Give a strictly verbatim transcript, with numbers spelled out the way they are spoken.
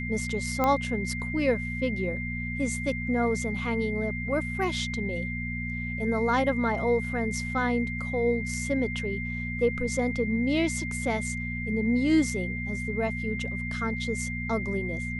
Mister Saltram's queer figure, his thick nose and hanging lip were fresh to me. In the light of my old friend's fine, cold symmetry, they presented mere success in amusing as the refuge of conscious ugliness.